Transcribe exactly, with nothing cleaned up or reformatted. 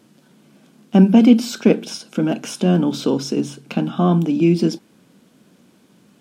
Embedded scripts from external sources can harm the user's